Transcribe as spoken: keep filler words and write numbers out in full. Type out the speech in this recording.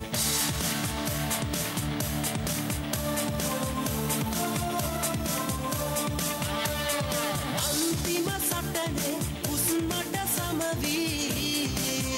अंतिम सट्टने उस्मट समवी